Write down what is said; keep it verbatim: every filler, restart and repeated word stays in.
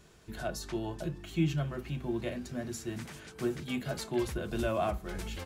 U CAT score. A huge number of people will get into medicine with U CAT scores that are below average.